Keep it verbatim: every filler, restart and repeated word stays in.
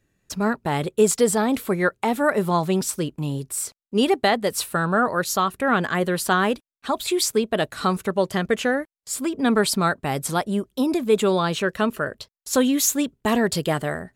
Smart Bed is designed for your ever-evolving sleep needs. Need a bed that's firmer or softer on either side? Helps you sleep at a comfortable temperature? Sleep Number Smart Beds let you individualize your comfort, so you sleep better together.